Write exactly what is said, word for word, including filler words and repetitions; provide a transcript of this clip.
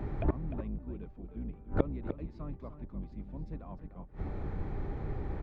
Aanlyn kode voldoen nie, kan jy die uitsaaiklagte kommissie van Suid-Afrika